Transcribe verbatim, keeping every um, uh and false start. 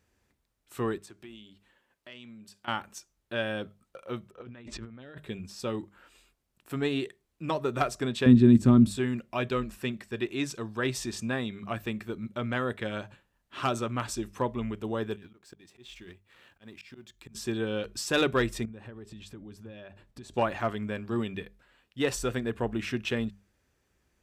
for it to be aimed at uh, of, of Native Americans. So for me, not that that's going to change anytime soon. I don't think that it is a racist name. I think that America has a massive problem with the way that it looks at its history, and it should consider celebrating the heritage that was there despite having then ruined it. Yes, I think they probably should change